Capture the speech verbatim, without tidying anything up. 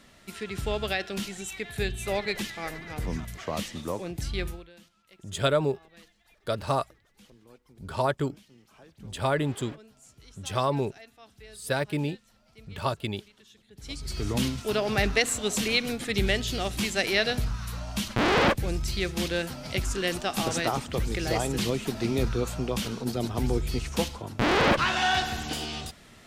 die für die Vorbereitung dieses Gipfels Sorge getragen haben. Vom schwarzen Block. Und hier wurde Jharamu, Gadha, Ghatu, Jhadinchu, Jhamu, Sakini, Dhakini. Ist gelungen. Oder um ein besseres Leben für die Menschen auf dieser Erde. Und hier wurde exzellente Arbeit geleistet. Das darf doch nicht geleistet. sein. Solche Dinge dürfen doch in unserem Hamburg nicht vorkommen.